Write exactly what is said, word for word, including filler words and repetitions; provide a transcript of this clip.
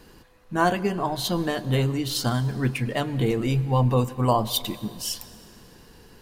Madigan also met Daly's son, Richard M. Daly, while both were law students.